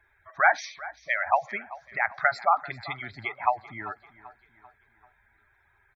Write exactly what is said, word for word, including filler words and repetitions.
fresh, they're healthy. Dak Prescott continues to get healthier